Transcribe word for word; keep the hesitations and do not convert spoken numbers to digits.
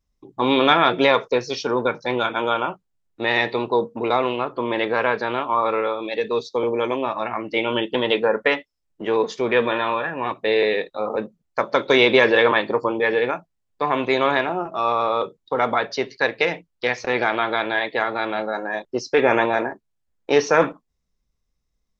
हम ना अगले हफ्ते से शुरू करते हैं गाना गाना। मैं तुमको बुला लूंगा, तुम मेरे घर आ जाना, और मेरे दोस्त को भी बुला लूंगा, और हम तीनों मिलके मेरे घर पे जो स्टूडियो बना हुआ है वहाँ पे अ, तब तक तो ये भी आ जाएगा, माइक्रोफोन भी आ जाएगा। तो हम तीनों है ना अ, थोड़ा बातचीत करके कैसे गाना गाना है, क्या गाना गाना है, किस पे गाना गाना है, ये सब।